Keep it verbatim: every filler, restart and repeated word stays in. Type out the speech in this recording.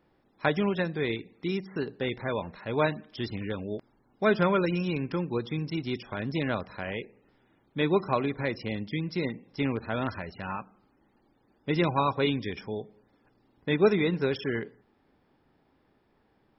海军陆战队第一次被派往台湾执行任务。外传为了因应中国军机及船舰绕台，美国考虑派遣军舰进入台湾海峡。梅建华回应指出，美国的原则是